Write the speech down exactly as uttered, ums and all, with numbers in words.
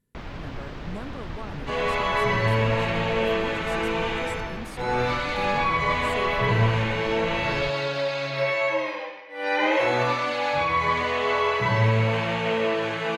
Number, number one.